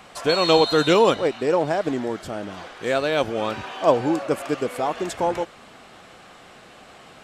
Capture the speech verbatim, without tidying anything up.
They don't know what they're doing. Wait, they don't have any more timeout. Yeah, they have one. Oh, who the, did the Falcons call them?